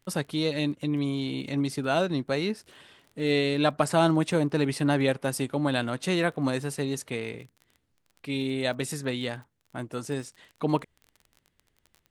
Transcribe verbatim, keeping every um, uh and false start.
aquí en, en mi, en mi ciudad, en mi país, eh, la pasaban mucho en televisión abierta, así como en la noche, y era como de esas series que, que a veces veía. Entonces, como que